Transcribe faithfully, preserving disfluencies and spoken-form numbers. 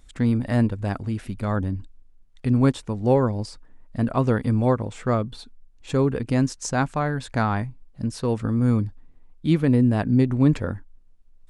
extreme end of that leafy garden, in which the laurels and other immortal shrubs showed against sapphire sky and silver moon, even in that midwinter